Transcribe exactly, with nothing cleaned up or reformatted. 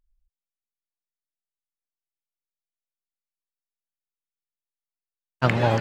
Thằng một